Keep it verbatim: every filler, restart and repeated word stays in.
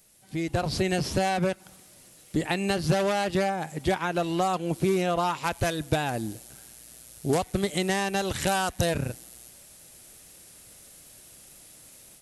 في درسنا السابق بأن الزواج جعل الله فيه راحة البال واطمئنان الخاطر